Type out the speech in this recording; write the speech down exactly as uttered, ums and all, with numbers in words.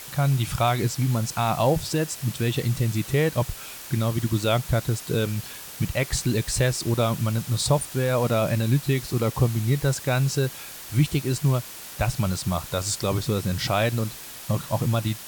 kann. Die Frage ist, wie man es A aufsetzt, mit welcher Intensität, ob, genau wie du gesagt hattest, ähm, mit Excel, Access oder man nimmt eine Software oder Analytics oder kombiniert das Ganze. Wichtig ist nur, dass man es macht. Das ist, glaube ich, so das Entscheidende und auch, auch immer die